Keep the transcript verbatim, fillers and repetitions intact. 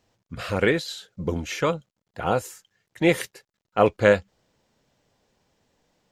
Mharis, bownsio, dath, cnicht, alpau.